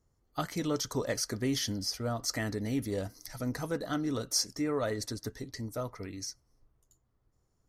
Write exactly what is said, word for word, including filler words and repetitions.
Archaeological excavations throughout Scandinavia have uncovered amulets theorized as depicting Valkyries.